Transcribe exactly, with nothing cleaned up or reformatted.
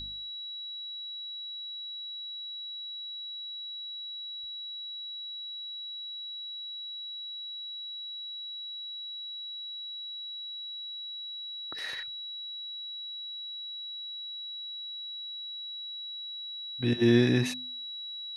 Mais